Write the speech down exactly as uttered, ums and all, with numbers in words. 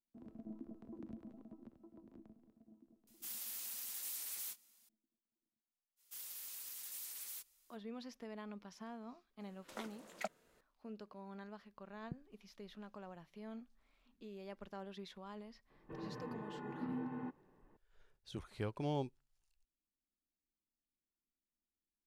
Os vimos este verano pasado en el Euphonic, junto con Alba G. Corral, hicisteis una colaboración y ella aportaba los visuales. Entonces, ¿esto cómo surge? Surgió como